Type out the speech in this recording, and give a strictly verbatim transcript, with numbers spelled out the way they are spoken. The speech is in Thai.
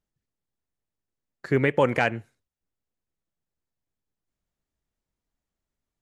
คือไม่ปนกัน